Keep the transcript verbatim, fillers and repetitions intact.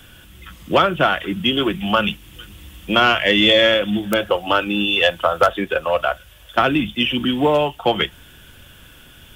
Once are dealing with money, now a year movement of money and transactions and all that, at least it should be well covered.